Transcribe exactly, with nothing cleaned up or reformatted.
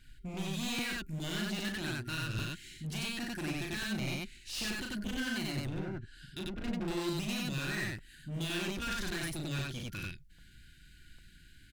मिगी एह् अपमानजनक लगदा हा जे इक क्रिकेटर ने शतक बनाने दे बाद अपने बॉल दियें बाह्रें माड़ी भाशा दा इस्तेमाल कीता।